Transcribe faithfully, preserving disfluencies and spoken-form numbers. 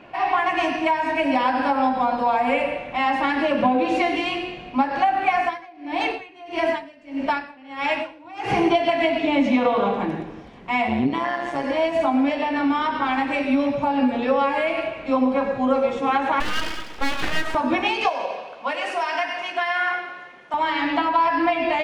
पाण खे इतिहास खे यादि करणो पवंदो आहे ऐं असांखे भविष्य जी मतिलब कि असांजी नई पीढ़ी जी असांखे चिंता करणी आहे कि उहे सिंधियत खे कीअं जीरो रखनि ऐं हिन सॼे सम्मेलन मां पाण खे इहो फल मिलियो आहे इहो मूंखे पूरो विश्वास आहे सभिनी जो वरी स्वागत थी कयां तव्हां अहमदाबाद में